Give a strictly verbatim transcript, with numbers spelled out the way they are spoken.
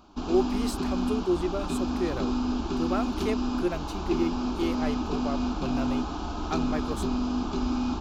office थामजौ द'जिबा सफ्टवेयाराव गोबां खेब गोनांथि गैयै ए आइ पपआप मोननानै आं माइक्रसफ्ट